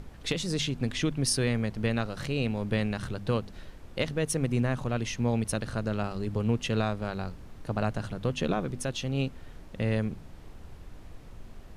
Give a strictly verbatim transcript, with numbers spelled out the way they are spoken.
כשיש איזושהי התנגשות מסוימת בין ערכים או בין החלטות, איך בעצם מדינה יכולה לשמור מצד אחד על הריבונות שלה ועל קבלת ההחלטות שלה, ובצד שני